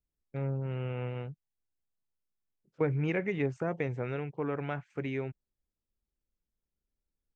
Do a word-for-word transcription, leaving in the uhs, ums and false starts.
Mm, pues mira que yo estaba pensando en un color más frío.